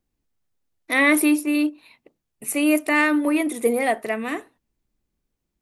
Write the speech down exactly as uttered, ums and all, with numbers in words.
Ah, sí, sí. Sí, está muy entretenida la trama.